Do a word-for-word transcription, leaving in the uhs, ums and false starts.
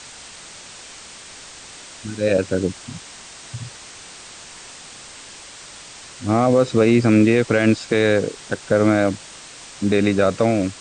अरे ऐसा कुछ। हाँ बस वही समझिए, फ्रेंड्स के चक्कर में अब डेली जाता हूँ।